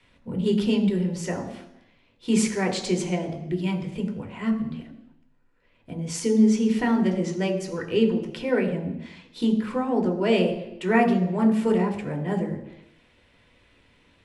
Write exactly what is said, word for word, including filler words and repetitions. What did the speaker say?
When he came to himself, he scratched his head and began to think what happened to him. And as soon as he found that his legs were able to carry him, he crawled away, dragging one foot after another.